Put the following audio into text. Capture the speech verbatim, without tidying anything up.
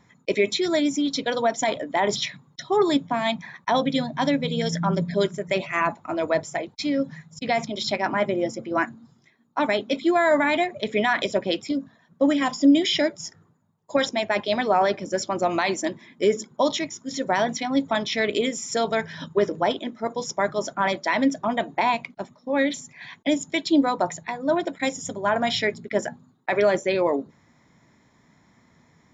If you're too lazy to go to the website, that is totally fine. I will be doing other videos on the codes that they have on their website too, so you guys can just check out my videos if you want. All right, if you are a rider, if you're not, it's okay too. But we have some new shirts, of course, made by Gamer Lolly, because this one's amazing. It is ultra exclusive Ryland's Family Fun shirt. It is silver with white and purple sparkles on it, diamonds on the back, of course, and it's fifteen Robux. I lowered the prices of a lot of my shirts because I realized they were